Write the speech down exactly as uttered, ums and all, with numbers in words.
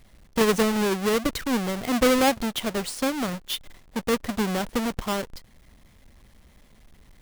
There was only a year between them, and they loved each other so much that they could do nothing apart.